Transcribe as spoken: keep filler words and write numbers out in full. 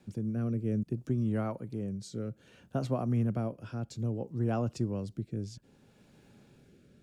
Then now and again, they'd bring you out again. So that's what I mean about hard to know what reality was, because